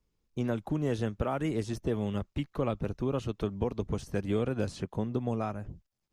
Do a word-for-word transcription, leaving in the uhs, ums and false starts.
In alcuni esemplari esisteva una piccola apertura sotto il bordo posteriore del secondo molare.